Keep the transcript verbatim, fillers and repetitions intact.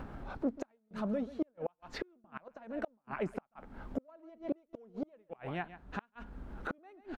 ใจทำด้วยเหี้ยเลยวะชื่อหมาแล้วใจมันก็หมาไอ้สัตว์กูว่าเรียกเรียกตัวเหี้ยดีกว่าอย่างเงี้ยฮะคือแม่ง